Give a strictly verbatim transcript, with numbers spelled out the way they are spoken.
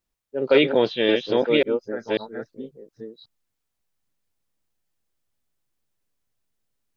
なんかいいかもしれない。ちょっとノーフィア先生。